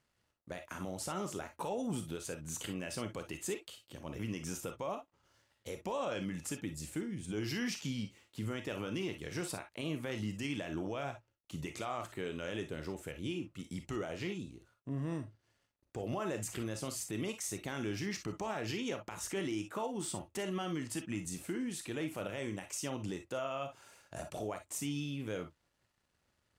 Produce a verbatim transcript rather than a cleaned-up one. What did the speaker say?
Ben, à mon sens, la cause de cette discrimination hypothétique, qui à mon avis n'existe pas, est pas euh, multiple et diffuse. Le juge qui, qui veut intervenir, il a juste à invalider la loi qui déclare que Noël est un jour férié, puis il peut agir. Mm-hmm. Pour moi, la discrimination systémique, c'est quand le juge peut pas agir parce que les causes sont tellement multiples et diffuses que là, il faudrait une action de l'État euh, proactive, euh,